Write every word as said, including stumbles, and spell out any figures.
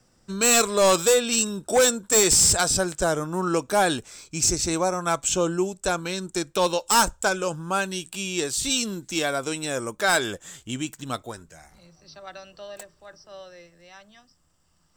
Merlo, delincuentes asaltaron un local y se llevaron absolutamente todo, hasta los maniquíes. Cintia, la dueña del local y víctima, cuenta. Eh, se llevaron todo el esfuerzo de, de años